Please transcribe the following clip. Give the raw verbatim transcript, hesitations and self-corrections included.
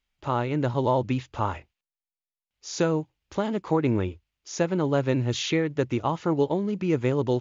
pie and the halal beef pie. So, plan accordingly. seven eleven has shared that the offer will only be available